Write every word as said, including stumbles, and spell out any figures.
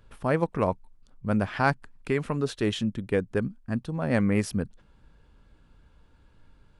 five o'clock when the hack came from the station to get them, and to my amazement,